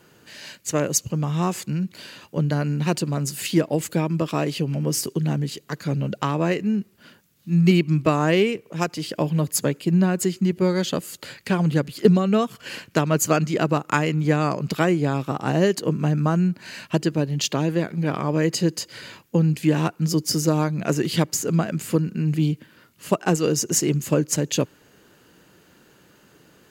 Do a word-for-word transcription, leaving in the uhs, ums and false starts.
zwei aus Bremerhaven. Und dann hatte man so vier Aufgabenbereiche und man musste unheimlich ackern und arbeiten. Nebenbei hatte ich auch noch zwei Kinder, als ich in die Bürgerschaft kam, und die habe ich immer noch. Damals waren die aber ein Jahr und drei Jahre alt, und mein Mann hatte bei den Stahlwerken gearbeitet, und wir hatten sozusagen, also ich habe es immer empfunden wie, also es ist eben Vollzeitjob.